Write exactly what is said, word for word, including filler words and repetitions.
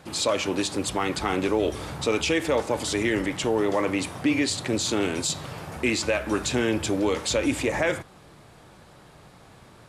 social distance maintained at all. So the Chief Health Officer here in Victoria, one of his biggest concerns is that return to work. So if you have